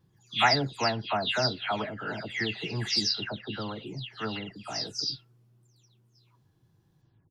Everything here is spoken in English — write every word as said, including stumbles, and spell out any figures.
Virus blind spot does, however, appear to increase susceptibility to related viruses.